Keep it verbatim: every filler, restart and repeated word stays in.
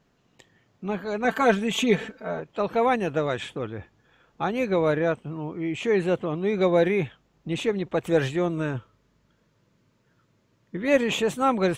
На, на каждый чих э, толкование давать, что ли? Они говорят, ну, еще и за то, ну и говори, ничем не подтвержденное. Верующие с нам, говорит,